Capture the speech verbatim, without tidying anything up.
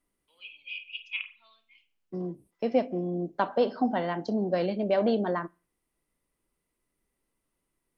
về thể trạng hơn ấy. Ừ. Cái việc tập ấy không phải làm cho mình gầy lên hay béo đi, mà làm